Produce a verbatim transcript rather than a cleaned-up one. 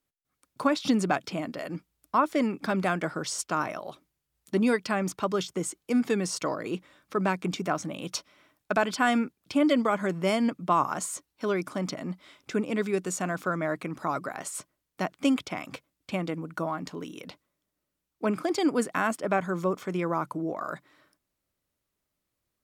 Questions about Tandon often come down to her style. The New York Times published this infamous story from back in two thousand eight about a time Tandon brought her then boss, Hillary Clinton, to an interview at the Center for American Progress, that think tank Tandon would go on to lead. When Clinton was asked about her vote for the Iraq War,